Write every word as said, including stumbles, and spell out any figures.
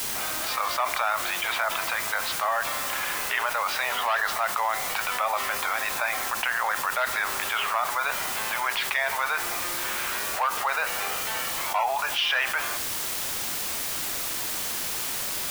So sometimes you just have to take that start, even though it seems like it's not going to develop into anything particularly productive. You just run with it, do what you can with it, work with it, mold it, shape it.